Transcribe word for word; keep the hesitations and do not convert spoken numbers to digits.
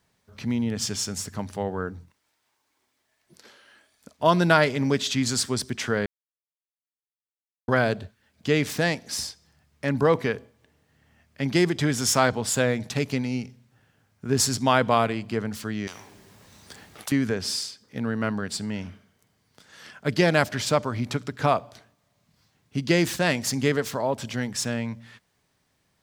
communion assistants to come forward. On the night in which Jesus was betrayed, bread, gave thanks, and broke it, and gave it to his disciples, saying, "Take and eat. This is my body given for you. Do this in remembrance of me." Again, after supper, he took the cup. He gave thanks and gave it for all to drink, saying,